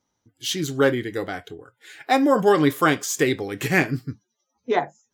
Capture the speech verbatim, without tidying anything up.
she's ready to go back to work. And more importantly, Frank's stable again. Yes.